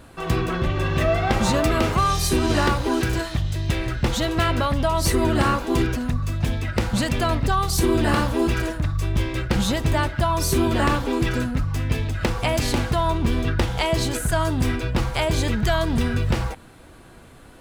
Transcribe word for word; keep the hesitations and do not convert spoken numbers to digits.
Je me rends sur la route, je m'abandonne sur la route, je t'entends sur la route, je t'attends sur la route, et je tombe, et je sonne, et je donne.